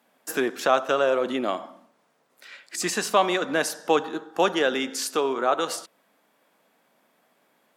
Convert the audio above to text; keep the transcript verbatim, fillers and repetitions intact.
Přátelé, rodino, chci se s vámi dnes podělit s tou radostí,